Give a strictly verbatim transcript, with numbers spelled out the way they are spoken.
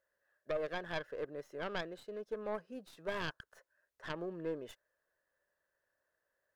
دقیقاً حرف ابن سینا معنیش اینه که ما هیچ وقت تموم نمیشه.